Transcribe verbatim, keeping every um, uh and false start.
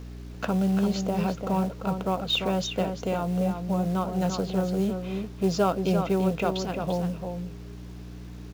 Companies that have gone abroad stress that their move will not necessarily result in fewer jobs at home.